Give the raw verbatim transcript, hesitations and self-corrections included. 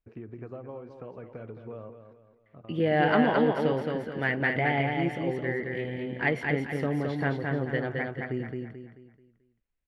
with you because I've always felt like that as well. Um, Yeah, I'm an old soul because my, my dad, he's older, and I spend so much time with him that I'm practically